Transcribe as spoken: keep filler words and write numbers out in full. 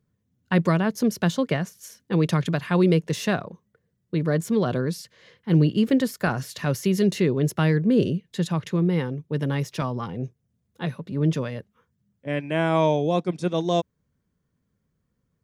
I brought out some special guests, and we talked about how we make the show. We read some letters, and we even discussed how season two inspired me to talk to a man with a nice jawline. I hope you enjoy it. And now, welcome to the Love